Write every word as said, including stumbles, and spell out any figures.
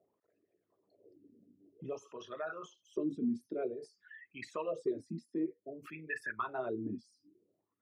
Los posgrados son semestrales y solo se asiste un fin de semana al mes.